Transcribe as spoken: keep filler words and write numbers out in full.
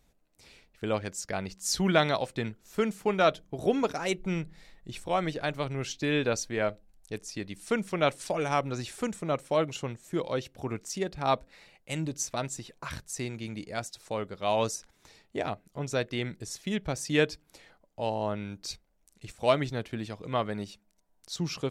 Ich will auch jetzt gar nicht zu lange auf den fünfhundert rumreiten. Ich freue mich einfach nur still, dass wir jetzt hier die fünfhundert voll haben, dass ich fünfhundert Folgen schon für euch produziert habe. Ende zwanzig achtzehn ging die erste Folge raus. Ja, und seitdem ist viel passiert und ich freue mich natürlich auch immer, wenn ich Zuschriften